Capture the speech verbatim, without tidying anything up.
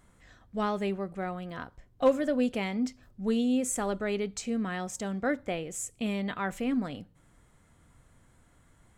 while they were growing up. Over the weekend, we celebrated two milestone birthdays in our family.